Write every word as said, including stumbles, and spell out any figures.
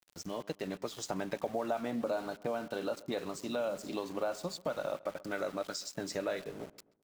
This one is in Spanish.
¿no? Que tiene pues justamente como la membrana que va entre las piernas y las y los brazos para, para generar más resistencia al aire, ¿no?